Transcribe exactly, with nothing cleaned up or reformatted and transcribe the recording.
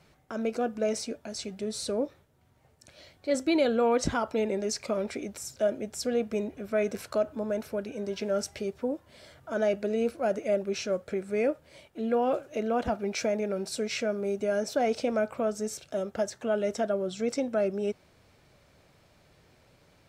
and may God bless you as you do so. There's been a lot happening in this country. It's um, it's really been a very difficult moment for the indigenous people, and I believe at the end we shall prevail. A lot, a lot have been trending on social media, and so I came across this um, particular letter that was written by me.